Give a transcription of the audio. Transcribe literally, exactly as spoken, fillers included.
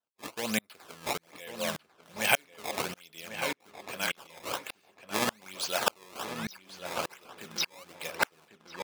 According to them, when they go wrong. We hope with all the media, we hope we can act, can act newsletter, newsletter, people get